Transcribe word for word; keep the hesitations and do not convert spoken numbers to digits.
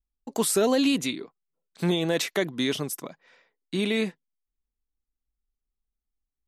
Покусала Лидию. Не иначе как бешенство. Или...